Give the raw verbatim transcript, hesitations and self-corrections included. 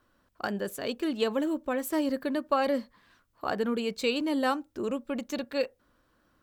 அந்த சைக்கிள் எவ்வளவு பழசா இருக்குன்னு பாரு. அதனுடைய செயின் எல்லாம் துரு பிடிச்சிருக்கு.